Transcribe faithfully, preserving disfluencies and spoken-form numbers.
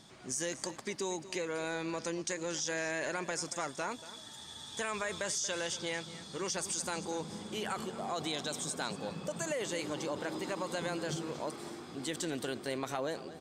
z kokpitu motolniczego, że rampa jest otwarta. Tramwaj bezszeleśnie rusza z przystanku i odjeżdża z przystanku. To tyle, jeżeli chodzi o praktykę. Pozdrawiam też od dziewczyny, które tutaj machały.